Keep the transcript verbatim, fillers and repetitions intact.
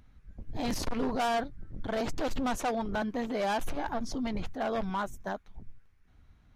En su lugar, restos más abundantes de Asia han suministrado más datos.